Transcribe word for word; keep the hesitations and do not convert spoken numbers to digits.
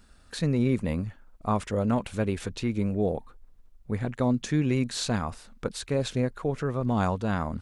In the evening, after a not very fatiguing walk, we had gone two leagues south, but scarcely a quarter of a mile down,